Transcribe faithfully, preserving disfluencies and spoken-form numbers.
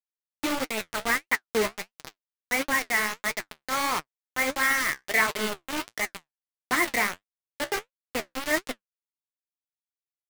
อยู่ในภาวะกักตัวไม่ว่าจะมาจากนอกไม่ว่าเราเองที่กันบ้านเราก็ต้องเก็บเนื้อ